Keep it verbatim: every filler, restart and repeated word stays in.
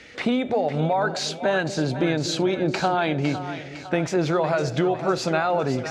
People, Mark Spence is being sweet and kind. He thinks Israel has dual personality.